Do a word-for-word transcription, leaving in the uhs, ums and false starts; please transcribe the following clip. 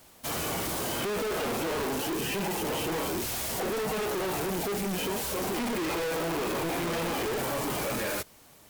経済界の情報を申告とかしてます。ここの金から全部公金でしょ。寄付でいただいたものだと公金になりますよ。